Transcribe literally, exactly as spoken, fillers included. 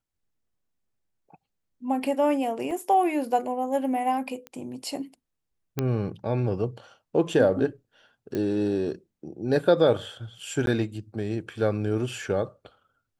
Makedonyalıyız da o yüzden oraları merak ettiğim için. Hmm, anladım. Okey Hı hı. abi. Ee, Ne kadar süreli gitmeyi planlıyoruz şu an?